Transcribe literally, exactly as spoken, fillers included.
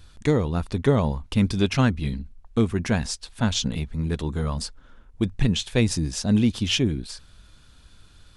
Girl after girl came to the tribune, overdressed, fashion-aping little girls, with pinched faces and leaky shoes.